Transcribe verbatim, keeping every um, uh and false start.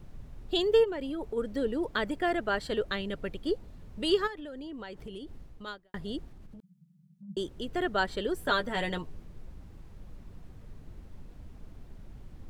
హిందీ మరియు ఉర్దూలు అధికార భాషలు అయినప్పటికీ, బీహార్లోని మైథిలి, మాగాహి, ఇతర భాషలు సాధారణం.